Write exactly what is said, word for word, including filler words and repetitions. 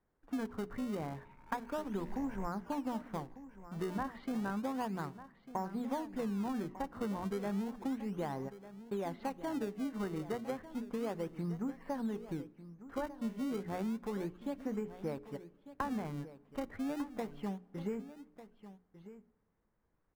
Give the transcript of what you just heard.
Notre prière accorde aux conjoints sans enfants de marcher main dans la main, en vivant pleinement le sacrement de l'amour conjugal, et à chacun de vivre les adversités avec une douce fermeté. Toi qui vis et règnes pour les siècles des siècles. Amen. Quatrième station, Jésus.